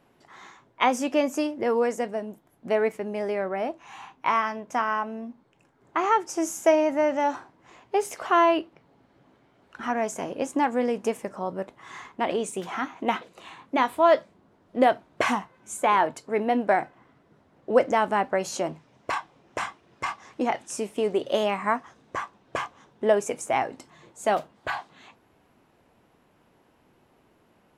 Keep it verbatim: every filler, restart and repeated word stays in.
As you can see, the words are very familiar, right? And um, I have to say that uh, it's quite, how do I say, it's not really difficult, but not easy, huh? Now, now for the p sound, remember, without vibration, p, p, p, you have to feel the air, huh? P, p, plosive sound. So, p.